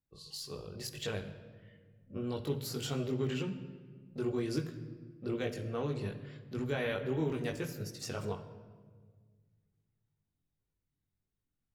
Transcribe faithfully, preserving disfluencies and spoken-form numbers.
с диспетчерами. Но тут совершенно другой режим, другой язык, другая терминология, другая, другой уровень ответственности все равно.